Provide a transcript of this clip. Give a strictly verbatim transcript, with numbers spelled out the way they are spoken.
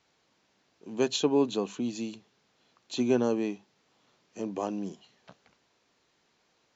Vegetable Jalfrezi Chigenabe and Banh Mi